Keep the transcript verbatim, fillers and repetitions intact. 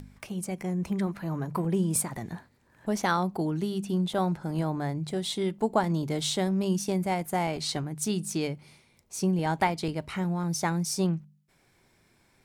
可以再跟听众朋友们鼓励一下的呢？我想要鼓励听众朋友们，就是不管你的生命现在在什么季节，心里要带着一个盼望，相信